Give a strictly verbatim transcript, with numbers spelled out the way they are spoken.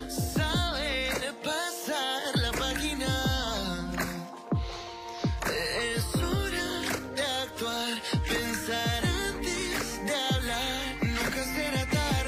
saber pasar la página. Es hora de actuar, pensar antes de hablar, nunca será tarde.